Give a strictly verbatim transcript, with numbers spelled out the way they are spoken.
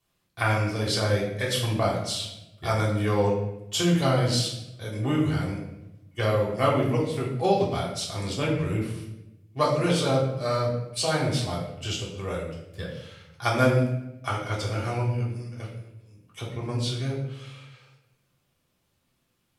and they say, it's from bats. Yeah. And then your two guys in Wuhan go, no, we've looked through all the bats and there's no proof. Well, there is a, a science lab just up the road. Yeah. And then, I, I don't know how long, a couple of months ago,